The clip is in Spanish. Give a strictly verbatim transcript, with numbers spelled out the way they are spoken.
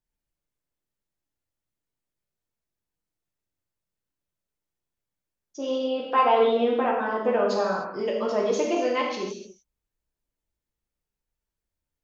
Sí, para bien, para mal, pero, o sea, lo o sea, yo sé que suena chis